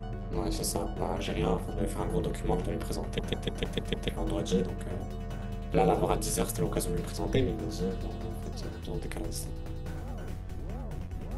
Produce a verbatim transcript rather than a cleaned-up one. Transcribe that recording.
Ouais, c'est ça. Bah, j'ai rien, faudrait faire un gros document pour lui présenter vendredi. Donc euh, là, l'avoir à dix heures, c'était l'occasion de lui présenter, mais il m'a dit, non, en fait, on décale ça.